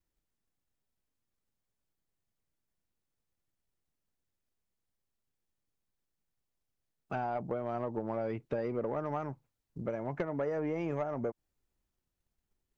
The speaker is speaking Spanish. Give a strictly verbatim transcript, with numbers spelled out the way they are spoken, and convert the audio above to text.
Ah, pues, mano, como la viste ahí. Pero bueno, mano, esperemos que nos vaya bien y bueno, nos vemos.